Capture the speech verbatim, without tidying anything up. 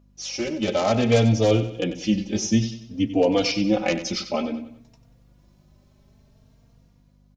Wenn das schön gerade werden soll, empfiehlt es sich, die Bohrmaschine einzuspannen.